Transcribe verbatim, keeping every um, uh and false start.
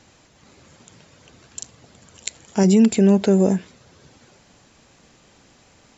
один кино тв